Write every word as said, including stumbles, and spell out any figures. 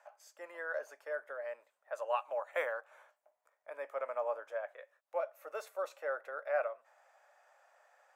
skinnier as the character and has a lot more hair, and they put him in a leather jacket. But for this first character, Adam,